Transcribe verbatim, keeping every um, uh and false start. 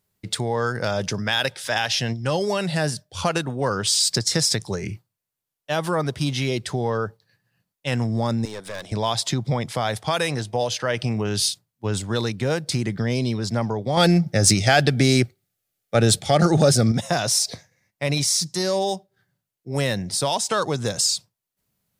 tour, uh, dramatic fashion. No one has putted worse statistically ever on the P G A Tour and won the event. He lost two point five putting. His ball striking was was really good. Tee to green, he was number one, as he had to be, but his putter was a mess, and he still wins. So I'll start with this.